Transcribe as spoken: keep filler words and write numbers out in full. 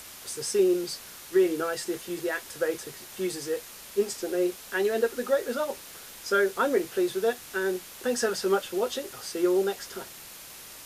the seams really nicely if you use the activator, because it fuses it instantly and you end up with a great result. So I'm really pleased with it, and thanks ever so much for watching. I'll see you all next time.